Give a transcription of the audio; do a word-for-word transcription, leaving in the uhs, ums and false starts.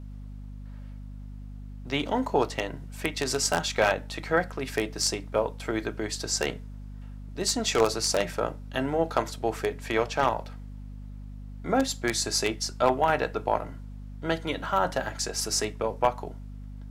The Encore ten features a sash guide to correctly feed the seatbelt through the booster seat. This ensures a safer and more comfortable fit for your child. Most booster seats are wide at the bottom, making it hard to access the seatbelt buckle.